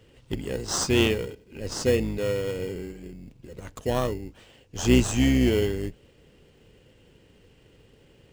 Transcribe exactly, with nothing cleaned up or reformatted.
Eh bien, c'est euh, la scène euh, de la croix où Jésus euh,